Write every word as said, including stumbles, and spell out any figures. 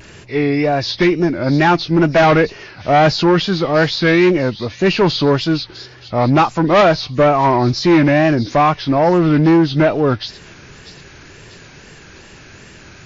a uh, statement, announcement about it. Uh, sources are saying, uh, official sources, um, not from us, but on, on C N N and Fox and all over the news networks,